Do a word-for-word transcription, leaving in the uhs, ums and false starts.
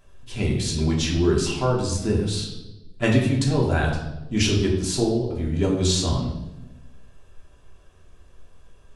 case in which you were as hard as this, and if you tell that, you shall get the soul of your youngest son.